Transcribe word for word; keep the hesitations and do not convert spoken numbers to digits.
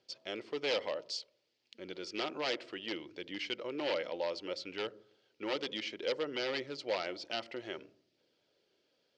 and for their hearts. And it is not right for you that you should annoy Allah's messenger, nor that you should ever marry his wives after him.